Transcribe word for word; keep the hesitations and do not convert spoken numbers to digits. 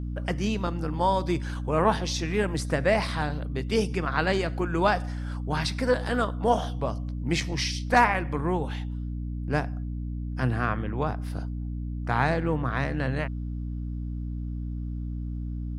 قديمة من الماضي والروح الشريرة مستباحة بتهجم عليا كل وقت، وعشان كده أنا محبط مش مشتعل بالروح. لا، أنا هعمل وقفة. تعالوا معانا نعمل